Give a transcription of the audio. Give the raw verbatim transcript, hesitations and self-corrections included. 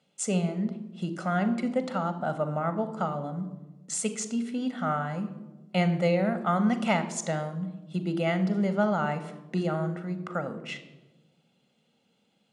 Then he climbed to the top of a marble column, sixty feet high, and there on the capstone he began to live a life beyond reproach.